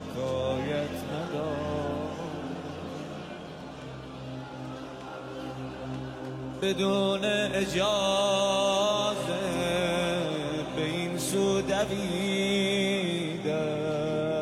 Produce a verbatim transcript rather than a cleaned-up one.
koniec نداشت بدون اجازه به این سو دوید